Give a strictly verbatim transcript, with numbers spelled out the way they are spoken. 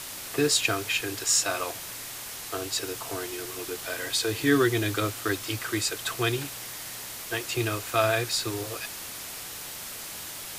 this junction to settle onto the cornea a little bit better. So here we're going to go for a decrease of twenty, nineteen oh five, so we'll